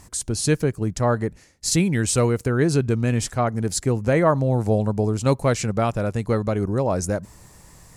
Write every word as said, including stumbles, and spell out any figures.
specifically target seniors. So if there is a diminished cognitive skill, they are more vulnerable. There's no question about that. I think everybody would realize that.